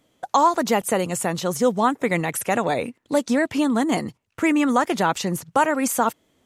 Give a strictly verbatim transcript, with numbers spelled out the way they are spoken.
All the jet-setting essentials you'll want for your next getaway, like European linen, premium luggage options, buttery soft